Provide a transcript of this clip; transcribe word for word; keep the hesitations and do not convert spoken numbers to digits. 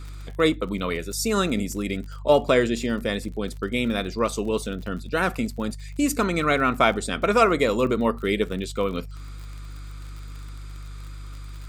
great, but we know he has a ceiling, and he's leading all players this year in fantasy points per game, and that is Russell Wilson in terms of DraftKings points. He's coming in right around five percent, but I thought I would get a little bit more creative than just going with